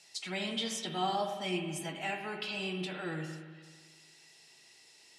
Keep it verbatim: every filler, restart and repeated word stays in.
Strangest of all things that ever came to Earth.